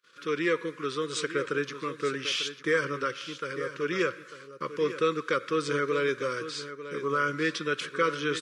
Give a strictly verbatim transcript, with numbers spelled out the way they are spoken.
Relatoria, a conclusão da Secretaria de Controle Externo da quinta Relatoria, apontando catorze irregularidades. Regularmente notificado o gestor